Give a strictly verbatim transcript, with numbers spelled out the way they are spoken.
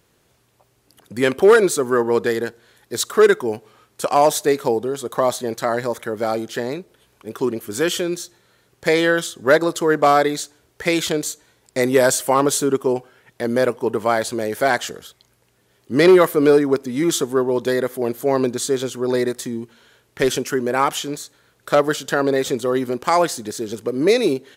The importance of real-world data is critical to all stakeholders across the entire healthcare value chain, including physicians, payers, regulatory bodies, patients, and yes, pharmaceutical and medical device manufacturers. Many are familiar with the use of real-world data for informing decisions related to patient treatment options, coverage determinations, or even policy decisions, but many